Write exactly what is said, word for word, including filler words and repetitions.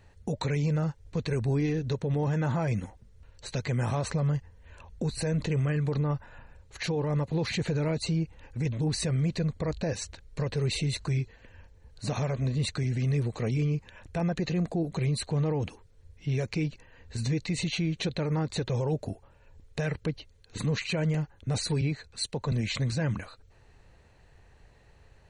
Україна потребує допомоги негайно. З такими гаслами у центрі Мельбурна вчора на площі Федерації відбувся мітинг-протест проти російської загарбницької війни в Україні та на підтримку українського народу, який з дві тисячі чотирнадцятого року терпить знущання на своїх споконвічних землях.